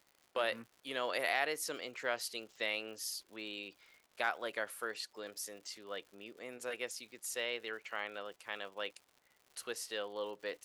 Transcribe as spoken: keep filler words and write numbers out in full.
But, Mhm. you know, it added some interesting things. We got, like, our first glimpse into, like, mutants, I guess you could say. They were trying to, like, kind of, like, twist it a little bit